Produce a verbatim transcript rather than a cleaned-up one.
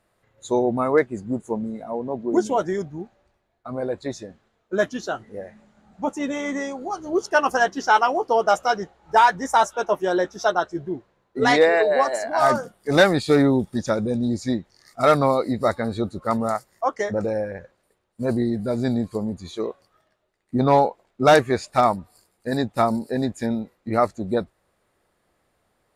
So my work is good for me. I will not go. Which anywhere. One do you do? I'm an electrician. Electrician? Yeah. But in the, in the, what, which kind of electrician? I want to understand it, that this aspect of your electrician that you do. Like, yeah, what's what? I, let me show you a picture, then you see. I don't know if I can show to camera. Okay. But uh, maybe it doesn't need for me to show. You know, life is time. Anytime, anything, you have to get